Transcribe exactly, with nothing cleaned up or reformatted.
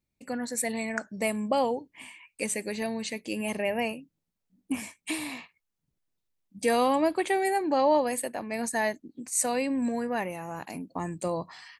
conoces el género Dembow, que se escucha mucho aquí en R D. Yo me escucho mi Dembow a veces también, o sea, soy muy variada en cuanto